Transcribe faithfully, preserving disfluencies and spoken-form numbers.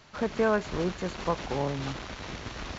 хотелось выйти спокойно